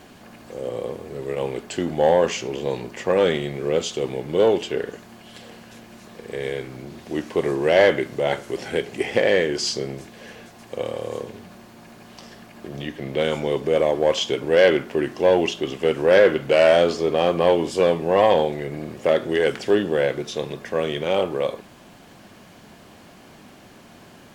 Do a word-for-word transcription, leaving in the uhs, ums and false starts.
Uh, there were only two marshals on the train, the rest of them were military. And we put a rabbit back with that gas, and, uh, and you can damn well bet I watched that rabbit pretty close, because if that rabbit dies, then I know something wrong. And in fact, we had three rabbits on the train I rode.